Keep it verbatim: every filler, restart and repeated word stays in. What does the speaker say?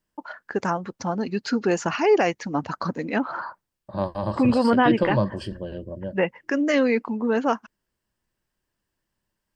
그 다음부터는 유튜브에서 하이라이트만 봤거든요. 아, 궁금은 그러셨어요? 하니까. 일 편만 보신 거예요, 그러면? 네, 끝 내용이 궁금해서